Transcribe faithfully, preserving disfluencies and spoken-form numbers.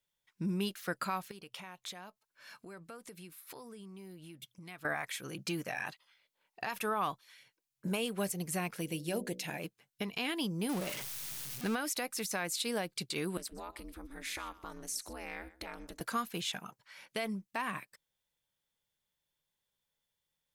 meet for coffee to catch up, where both of you fully knew you'd never actually do that. After all, May wasn't exactly the yoga type, and Annie knew it. The most exercise she liked to do was walking from her shop on the square down to the coffee shop, then back.